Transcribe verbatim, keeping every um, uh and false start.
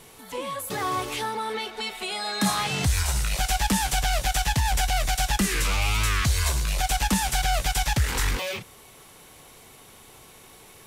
Feels like, come on, make me feel alive.